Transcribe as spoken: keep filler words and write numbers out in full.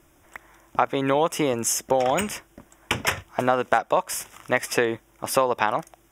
I've been naughty and spawned another bat box next to a solar panel.